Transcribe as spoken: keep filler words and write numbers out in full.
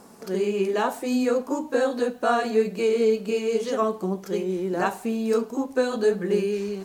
La fille au coupeur de paille gai, gai, j'ai rencontré la fille au coupeur de blé.